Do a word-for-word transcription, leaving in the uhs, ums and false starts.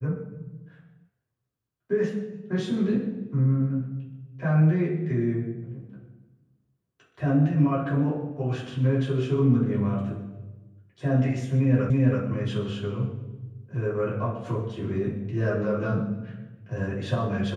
Ve, ve şimdi hmm, kendi e, kendi markamı oluşturmaya çalışıyorum mu diyeyim artık. Kendi ismini yarat yaratmaya çalışıyorum. E, böyle Upwork gibi yerlerden e, iş almaya